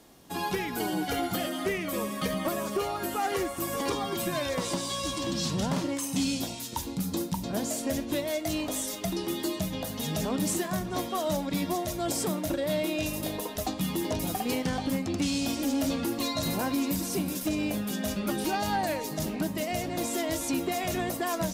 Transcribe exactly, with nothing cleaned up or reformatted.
Vivo, en vivo, para todo el país, con ustedes. Yo aprendí a ser feliz, no estando moribundo sonreír. También aprendí a vivir sin ti. No te necesité, no estabas